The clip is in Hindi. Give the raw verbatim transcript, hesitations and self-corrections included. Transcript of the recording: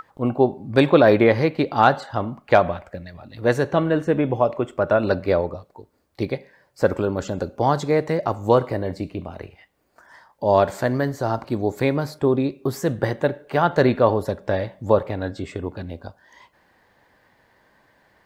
उनको बिल्कुल आइडिया है कि आज हम क्या बात करने वाले हैं। वैसे थंबनेल से भी बहुत कुछ पता लग गया होगा आपको, ठीक है। सर्कुलर मोशन तक पहुंच गए थे, अब वर्क एनर्जी की बारी है और फेनमैन साहब की वो फेमस स्टोरी, उससे बेहतर क्या तरीका हो सकता है वर्क एनर्जी शुरू करने का।